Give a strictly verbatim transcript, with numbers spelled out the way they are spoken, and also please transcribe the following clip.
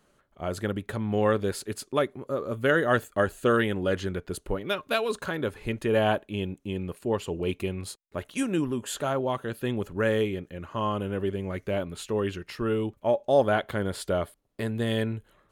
uh, is going to become more of this. It's like a, a very Arth- Arthurian legend at this point. Now, that was kind of hinted at in, in The Force Awakens. Like, you knew Luke Skywalker thing with Rey and, and Han and everything like that, and the stories are true. All, all that kind of stuff. And then